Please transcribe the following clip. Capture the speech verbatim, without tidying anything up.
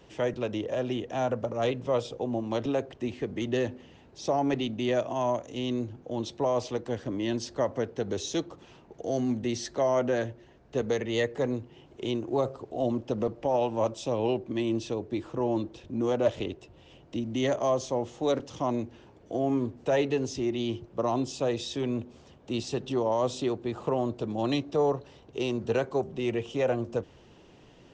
Die feit dat die L E R bereid was om onmiddellik die gebiede saam met die D A en ons plaaslike gemeenskappe te besoek om die skade te bereken en ook om te bepaal wat se hulp mense op die grond nodig het. Die D A sal voortgaan om tydens hierdie brandseisoen die situasie op die grond te monitor en druk op die regering te